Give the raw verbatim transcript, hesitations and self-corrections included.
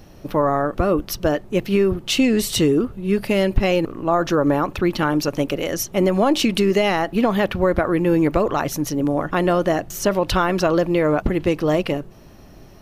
for our boats. But if you choose to, you can pay a larger amount, three times I think it is. And then once you do that, you don't have to worry about renewing your boat license anymore. I know that several times I live near a pretty big lake, a